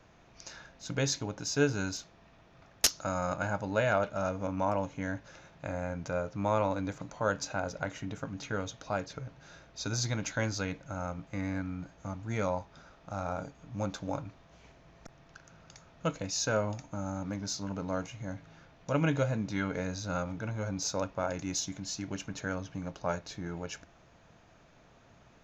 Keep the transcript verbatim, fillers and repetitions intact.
So basically what this is is uh, I have a layout of a model here, and uh, the model in different parts has actually different materials applied to it. So this is going to translate um, in Unreal uh, one to one. Okay, so uh, make this a little bit larger here. What I'm going to go ahead and do is um, I'm going to go ahead and select by I D so you can see which material is being applied to which.